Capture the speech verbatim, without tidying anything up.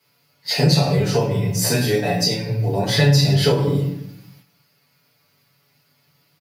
陈小玲说明此举乃经股东生前授意。